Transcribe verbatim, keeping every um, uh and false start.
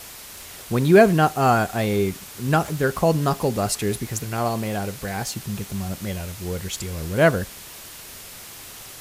When you have not uh, a not, they're called knuckle dusters because they're not all made out of brass. You can get them made out of wood or steel or whatever.